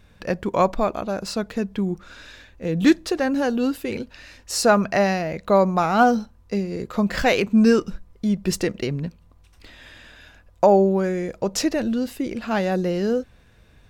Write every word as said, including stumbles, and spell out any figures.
at du opholder dig, så kan du øh, lytte til den her lydfil, som er, går meget øh, konkret ned i et bestemt emne. Og, øh, og til den lydfil har jeg lavet